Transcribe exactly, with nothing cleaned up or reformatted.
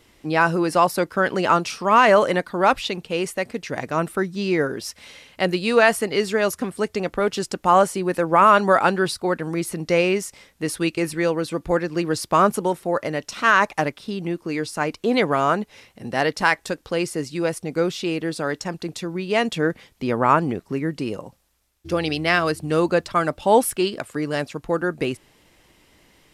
Netanyahu is also currently on trial in a corruption case that could drag on for years. And the U S and Israel's conflicting approaches to policy with Iran were underscored in recent days. This week, Israel was reportedly responsible for an attack at a key nuclear site in Iran. And that attack took place as U S negotiators are attempting to re-enter the Iran nuclear deal. Joining me now is Noga Tarnopolsky, a freelance reporter based